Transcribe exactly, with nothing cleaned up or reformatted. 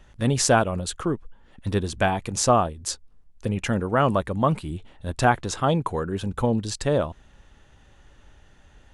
Then he sat on his croup, and did his back and sides. Then he turned around like a monkey, and attacked his hindquarters and combed his tail.